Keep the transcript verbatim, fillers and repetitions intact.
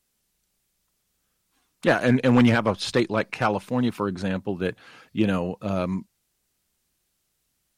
Yeah, and, and when you have a state like California, for example, that, you know, um,